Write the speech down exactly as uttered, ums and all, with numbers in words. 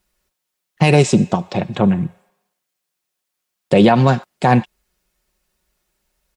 ให้ได้สิ่งตอบแทนเท่านั้นแต่ย้ำว่าการ